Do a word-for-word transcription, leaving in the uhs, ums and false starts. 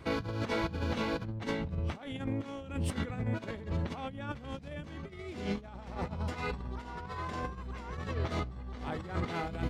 Hay amor ancho y grande, apoyado de mi vida. Hay andar